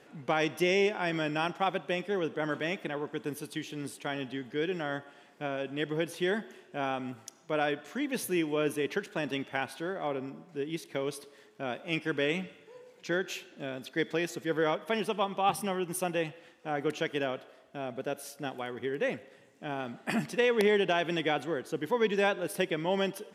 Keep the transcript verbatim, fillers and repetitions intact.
By day, I'm a nonprofit banker with Bremer Bank, and I work with institutions trying to do good in our uh, neighborhoods here. Um, but I previously was a church planting pastor out on the East Coast, uh, Anchor Bay Church. Uh, it's a great place. So if you ever out, find yourself out in Boston over the Sunday, uh, go check it out. Uh, but that's not why we're here today. Um, today we're here to dive into God's Word. So before we do that, let's take a moment